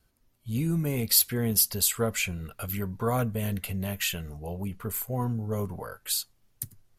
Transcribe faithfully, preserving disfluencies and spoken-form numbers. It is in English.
You may experience disruption of your broadband connection while we perform roadworks.